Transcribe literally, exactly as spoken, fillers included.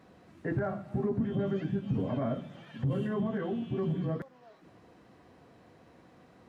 এটা পুরোপুরিভাবে নিষিদ্ধ, আবার ধর্মীয়ভাবেও পুরোপুরিভাবে